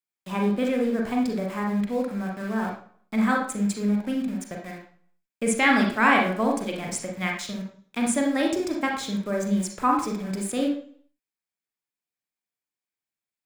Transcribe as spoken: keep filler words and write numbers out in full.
Hetty bitterly repented of having told him of her love, and helped him to an acquaintance with her. His family pride revolted against the connection, and some latent affection for his niece prompted him to say